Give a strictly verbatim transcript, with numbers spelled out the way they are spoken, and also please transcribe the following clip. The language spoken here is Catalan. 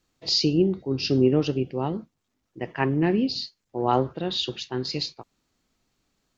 Siguin consumidors habituals de cànnabis o altres substàncies tòxiques.